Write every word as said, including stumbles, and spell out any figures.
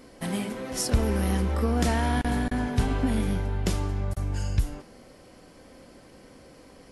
Solo e ancora